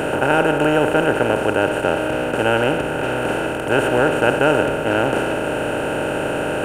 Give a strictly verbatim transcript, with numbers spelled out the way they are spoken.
How did Leo Fender come up with that stuff? You know what I mean? This works, that doesn't, you know?